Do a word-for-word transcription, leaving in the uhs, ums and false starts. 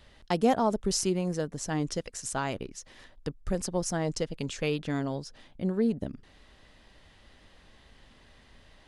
I get all the proceedings of the scientific societies, the principal scientific and trade journals, and read them.